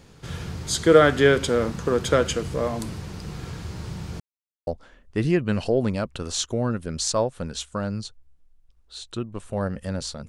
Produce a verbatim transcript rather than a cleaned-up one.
It's a good idea to put a touch of um, that he had been holding up to the scorn of himself and his friends stood before him innocent.